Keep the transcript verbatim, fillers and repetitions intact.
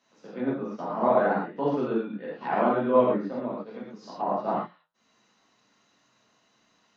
سفينة الصحراء يعني تقصد الحيوان اللي هو بيسمى سفينة الصحراء، صح؟